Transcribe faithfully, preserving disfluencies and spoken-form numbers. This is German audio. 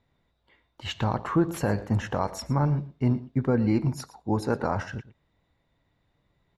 Die Statue zeigt den Staatsmann in überlebensgroßer Darstellung.